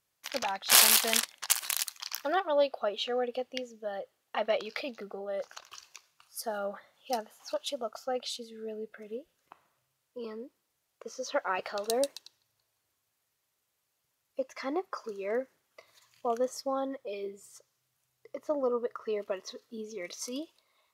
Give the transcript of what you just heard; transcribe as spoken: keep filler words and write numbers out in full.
the back she comes in. I'm not really quite sure where to get these, but I bet you could Google it. So, yeah, this is what she looks like. She's really pretty. And this is her eye color. It's kind of clear. Well, this one is, it's a little bit clear, but it's easier to see.